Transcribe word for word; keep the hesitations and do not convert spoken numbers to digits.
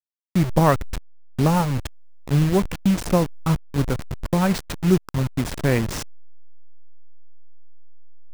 He barked loud and woke himself up with a surprised look on his face.